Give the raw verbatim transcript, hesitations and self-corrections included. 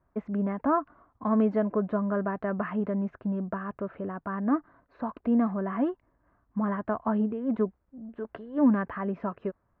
यसबिना त अमेजनको जङ्गलबाट बाहिर निस्किने बाटो फेला पार्न सक्दिनँ होला है। मलाई त अहिले झुकझुकी हुन थालिसक्यो।